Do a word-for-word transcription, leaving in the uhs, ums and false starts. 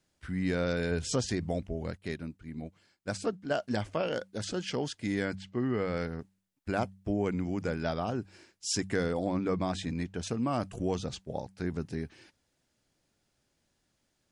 Puis euh, ça, c'est bon pour euh, Cayden Primo. La seule, la, l'affaire, la seule chose qui est un petit peu euh, plate pour au niveau de Laval, c'est qu'on l'a mentionné, tu as seulement trois espoirs. Tu veux dire.